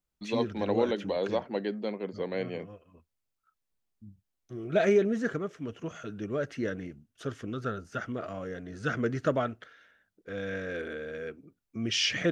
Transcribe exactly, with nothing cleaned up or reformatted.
كتير بالظبط، ما انا بقول لك دلوقتي بقى وكده. زحمه جدا غير اه زمان يعني. اه اه مم. لا، هي الميزه كمان في مطروح دلوقتي، يعني بصرف النظر عن الزحمه، اه يعني الزحمه دي طبعا آه مش